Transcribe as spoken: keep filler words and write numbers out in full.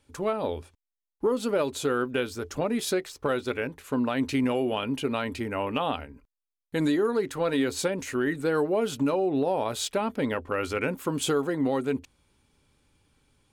twelve. Roosevelt served as the twenty-sixth president from nineteen oh one to nineteen oh nine. In the early twentieth century, there was no law stopping a president from serving more than